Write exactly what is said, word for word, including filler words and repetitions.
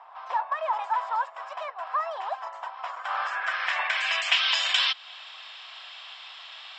やっぱりあれが消失事件の犯人？